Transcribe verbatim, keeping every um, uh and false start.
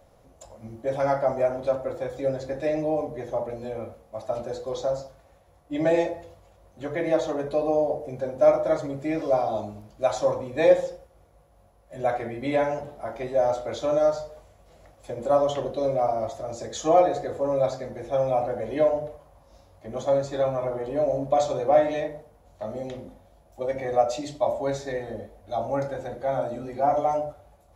empiezan a cambiar muchas percepciones que tengo, empiezo a aprender bastantes cosas y me, yo quería sobre todo intentar transmitir la, la sordidez en la que vivían aquellas personas, centrado sobre todo en las transexuales, que fueron las que empezaron la rebelión, que no saben si era una rebelión o un paso de baile. También puede que la chispa fuese la muerte cercana de Judy Garland,